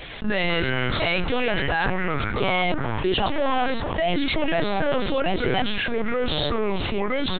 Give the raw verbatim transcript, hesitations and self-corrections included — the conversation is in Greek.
Ναι, και όλα αυτά. Και πίσω από τέσσερις φορές φορές φορές